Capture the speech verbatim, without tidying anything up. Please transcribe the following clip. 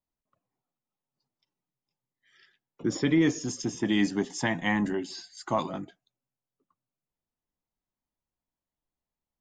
The city is sister cities with Saint Andrews, Scotland.